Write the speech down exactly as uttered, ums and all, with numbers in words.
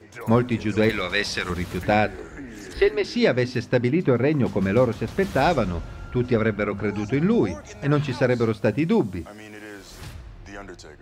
molti giudei lo avessero rifiutato. Se il Messia avesse stabilito il regno come loro si aspettavano, tutti avrebbero creduto in lui e non ci sarebbero stati dubbi.